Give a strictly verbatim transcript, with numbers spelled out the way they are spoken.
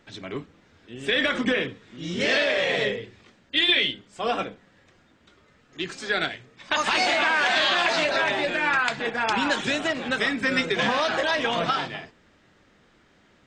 始まる声楽ゲーム。イエーイ。乾貞治。理屈じゃない。みんな全然全然できてない。回ってないよ。